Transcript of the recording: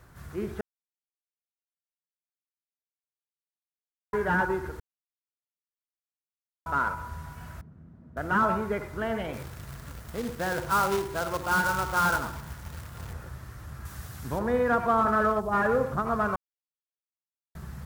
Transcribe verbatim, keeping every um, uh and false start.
But now he is explaining himself how he is sarva karana karana. Bhumir apana lo vayu khangamano.